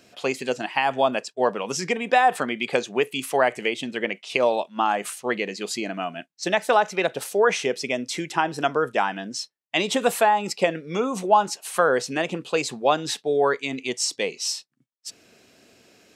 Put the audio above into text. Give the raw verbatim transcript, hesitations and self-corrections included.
place that doesn't have one that's orbital. This is going to be bad for me because with the four activations, they're going to kill my frigate, as you'll see in a moment. So next I'll activate up to four ships, again, two times the number of diamonds. And each of the Fangs can move once first, and then it can place one spore in its space.